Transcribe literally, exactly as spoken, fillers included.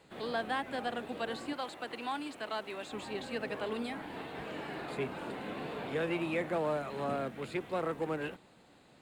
La data de recuperació dels patrimonis de Ràdio Associació de Catalunya? Sí, jo diria que la, la possible recuperació